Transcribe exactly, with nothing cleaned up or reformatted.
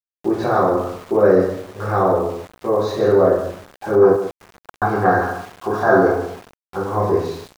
Bwytaw, gwedd, nghawl, dros hirwaith, hywyd, anghynnar, bwthelu, anghofus.